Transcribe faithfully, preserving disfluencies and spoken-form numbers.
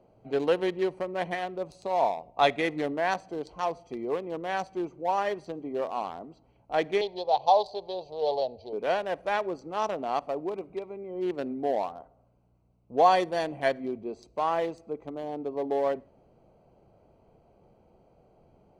delivered you from the hand of Saul. I gave your master's house to you, and your master's wives into your arms. I gave you the house of Israel and Judah, and if that was not enough, I would have given you even more. Why then have you despised the command of the Lord?